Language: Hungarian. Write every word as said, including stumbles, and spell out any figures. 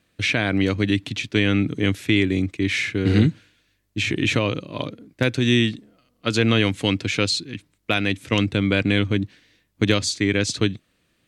a sármja, hogy egy kicsit olyan, olyan félénk, és, uh-huh. és, és a, a, tehát, hogy így azért nagyon fontos az, pláne egy frontembernél, hogy, hogy azt érezd, hogy